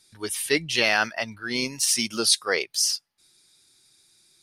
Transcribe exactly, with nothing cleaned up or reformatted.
with fig jam and green seedless grapes.